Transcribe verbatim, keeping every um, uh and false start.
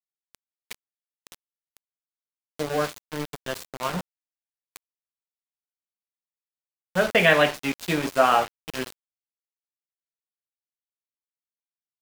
work through this one. Another thing I like to do too is uh, there's